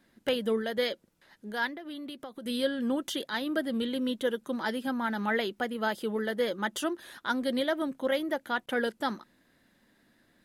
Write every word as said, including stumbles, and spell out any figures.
பெய்துள்ளது. காண்டவீண்டி பகுதியில் நூற்றி ஐம்பது மில்லி மீட்டருக்கும் அதிகமான மழை பதிவாகியுள்ளது மற்றும் அங்கு நிலவும் குறைந்த காற்றழுத்தம்